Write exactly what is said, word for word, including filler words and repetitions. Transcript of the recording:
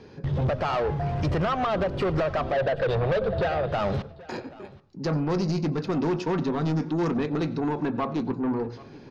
बताओ, इतना मादरचोद लड़का पैदा करे हूँ मैं तो क्या बताऊं। जब मोदी जी के बचपन दो छोड़ जवानियों में तू और मेघ मलिक दोनों अपने बाप के घुटनों में